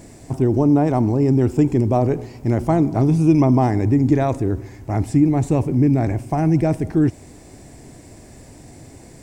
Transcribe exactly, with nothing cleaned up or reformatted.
Out there one night, I'm laying there thinking about it, and I find, now this is in my mind, I didn't get out there, but I'm seeing myself at midnight. I finally got the courage.